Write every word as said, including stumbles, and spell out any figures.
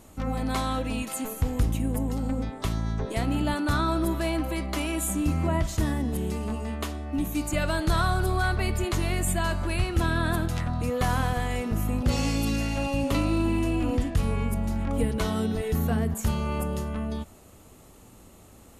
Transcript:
Wanaoritsy fotio yani lanao no veny fetesiko atrany ny fitiavanao no ambetindresako ema ilay no finiriko ianao no efati